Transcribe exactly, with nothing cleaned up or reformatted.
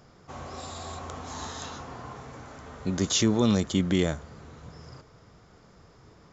да чего на тебе